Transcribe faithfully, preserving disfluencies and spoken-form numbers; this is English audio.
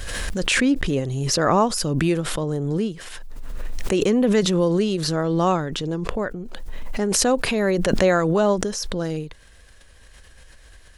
The tree peonies are also beautiful in leaf. The individual leaves are large and important, and so carried that they are well displayed.